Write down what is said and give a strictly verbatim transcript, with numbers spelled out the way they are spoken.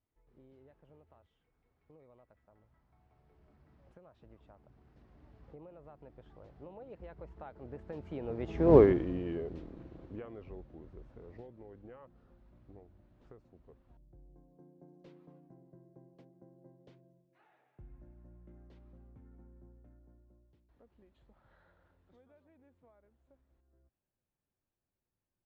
І я кажу: Наташ, ну і вона так само. Це наші дівчата. І ми назад не пішли. Ну ми їх якось так дистанційно відчули, і я не жалкую за це. Жодного дня, ну, все супер. Отлично. Мы даже и не сваримся.